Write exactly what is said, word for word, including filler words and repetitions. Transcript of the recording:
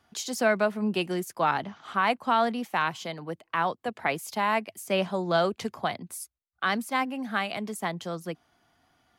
DeSorbo from Giggly Squad. High quality fashion without the price tag. Say hello to Quince. I'm snagging high-end essentials like